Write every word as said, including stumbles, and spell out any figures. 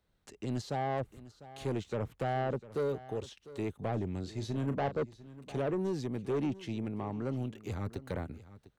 تہٕ اِنصاف کھیلٕچ طرفدار تہٕ کوٚر دیکھ بالہِ منٛز حصہٕ نِنہٕ باپتھ کھِلاڑٮ۪ن ہٕنٛز ذِمہٕ دٲری چھِ یِمن معاملن ہُنٛد احاطہٕ کران